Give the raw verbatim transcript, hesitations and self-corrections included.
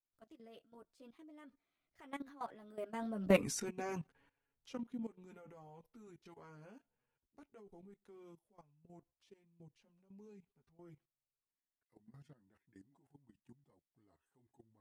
có tỷ lệ một trên hai mươi lăm, khả năng họ là người mang mầm bệnh xơ nang, trong khi một người nào đó từ châu Á bắt đầu có nguy cơ khoảng một trên một trăm năm mươi mà thôi. Ông nói rằng đặc điểm của phân biệt chủng tộc là không công bằng.